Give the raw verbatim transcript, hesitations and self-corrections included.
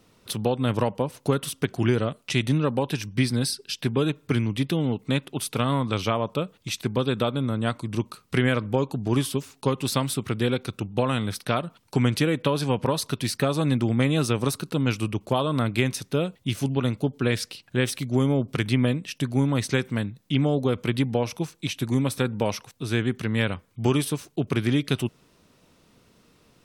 Свободна Европа, в което спекулира, че един работещ бизнес ще бъде принудително отнет от страна на държавата и ще бъде даден на някой друг. Премиерът Бойко Борисов, който сам се определя като болен лесткар, коментира и този въпрос, като изказва недоумения за връзката между доклада на агенцията и футболен клуб Левски. Левски го имало преди мен, ще го има и след мен. Имало го е преди Божков и ще го има след Божков, заяви премиера. Борисов определи като